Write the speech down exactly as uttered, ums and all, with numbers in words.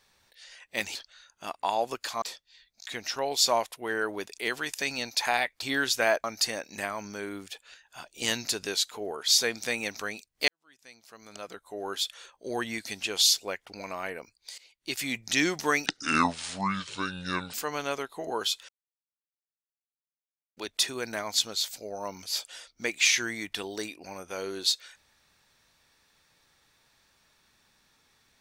and uh, all the content control software with everything intact. Here's that content now moved uh, into this course. Same thing, and bring everything from another course, or you can just select one item. If you do bring everything in from another course with two announcements forums, make sure you delete one of those.